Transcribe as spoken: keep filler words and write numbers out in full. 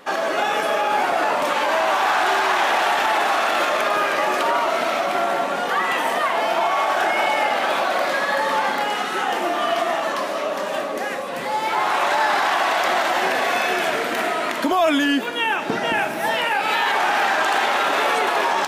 Come on, Leaf.